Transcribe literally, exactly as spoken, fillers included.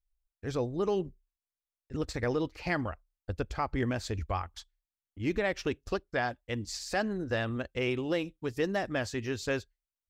there's a little, it looks like a little camera at the top of your message box. You can actually click that and send them a link within that message that says,